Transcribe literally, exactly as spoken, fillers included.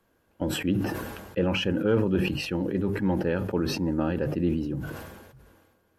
Ensuite, elle enchaîne œuvres de fiction et documentaires pour le cinéma et la télévision.